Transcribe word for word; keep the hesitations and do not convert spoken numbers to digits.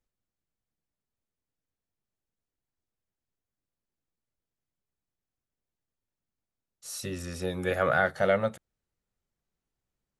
Sí, sí, sí, déjame, acá la nota.